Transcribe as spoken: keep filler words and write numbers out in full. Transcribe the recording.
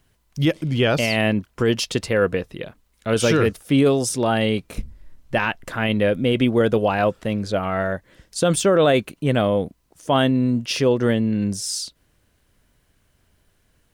Yeah, yes. And Bridge to Terabithia. I was like, sure. It feels like that kind of, maybe Where the Wild Things Are, some sort of like, you know, fun children's